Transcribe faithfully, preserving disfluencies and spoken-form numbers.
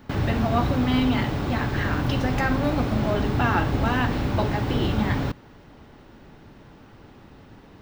เป็นเพราะว่าคุณแม่เนี่ยอยากหากิจกรรมร่วมกับคุณโบหรือเปล่าหรือว่าปกติเนี่ย